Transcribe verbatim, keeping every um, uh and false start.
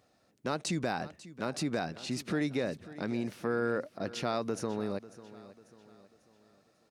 Not too bad. Not too bad. Not too bad. She's pretty good. I mean, for a child that's only like